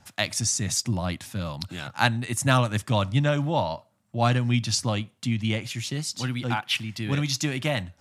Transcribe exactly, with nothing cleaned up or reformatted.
Exorcist light film. Yeah. And it's now like they've gone, you know what? Why don't we just like do The Exorcist? Why don't we like, actually do why it? Why don't we just do it again?